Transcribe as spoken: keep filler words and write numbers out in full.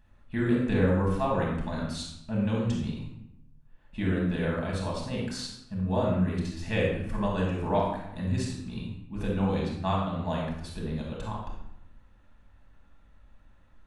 Here and there were flowering plants, unknown to me. Here and there I saw snakes, and one raised his head from a ledge of rock and hissed at me with a noise not unlike the spinning of a top.